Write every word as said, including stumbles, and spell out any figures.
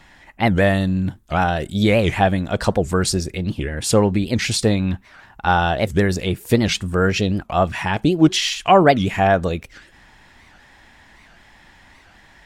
And then, uh, Ye having a couple verses in here. So it'll be interesting uh, if there's a finished version of Happy, which already had, like,